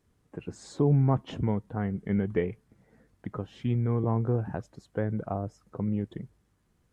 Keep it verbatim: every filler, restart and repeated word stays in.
There is so much more time in a day because she no longer has to spend hours commuting.